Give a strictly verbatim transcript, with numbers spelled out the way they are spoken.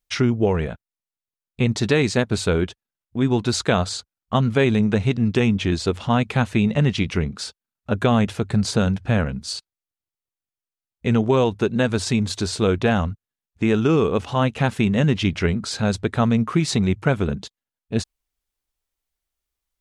true warrior. In today's episode, we will discuss Unveiling the Hidden Dangers of High Caffeine Energy Drinks, a guide for concerned parents. In a world that never seems to slow down, the allure of high caffeine energy drinks has become increasingly prevalent,